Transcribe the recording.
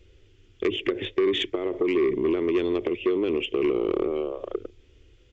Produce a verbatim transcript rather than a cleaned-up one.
έχει καθυστερήσει πάρα πολύ. Μιλάμε για έναν απαρχαιωμένο στόλο